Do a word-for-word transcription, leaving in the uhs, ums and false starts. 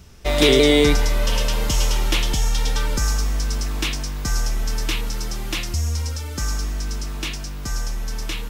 Kick.